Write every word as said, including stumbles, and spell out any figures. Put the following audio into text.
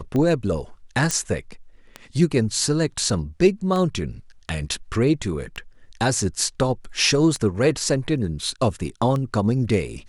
Pueblo, Aztec. You can select some big mountain and pray to it, as its top shows the red sentinels of the oncoming day.